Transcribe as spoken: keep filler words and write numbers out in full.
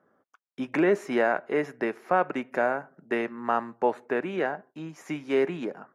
Iglesia es de fábrica de mampostería y sillería.